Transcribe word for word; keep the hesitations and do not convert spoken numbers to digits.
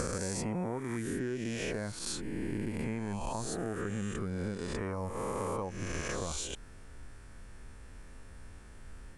as he mortally feared these shafts, it became impossible for him to admit that Dale felt he could trust.